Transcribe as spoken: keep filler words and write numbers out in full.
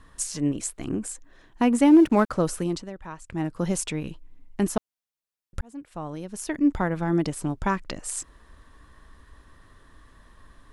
in these things, I examined more closely into their past medical history and saw the present folly of a certain part of our medicinal practice.